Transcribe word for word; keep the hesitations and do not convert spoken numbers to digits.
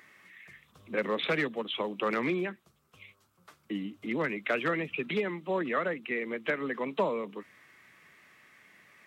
de Rosario por su autonomía, y, y bueno, y cayó en este tiempo, y ahora hay que meterle con todo, porque